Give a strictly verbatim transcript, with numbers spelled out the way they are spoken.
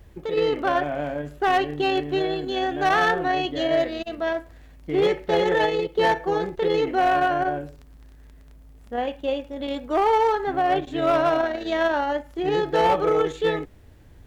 Grybas, sakė pilni namai gerybas, tik tai reikia kantrybės. Sakė, Grigon važiuoja, sidabrų šimtas.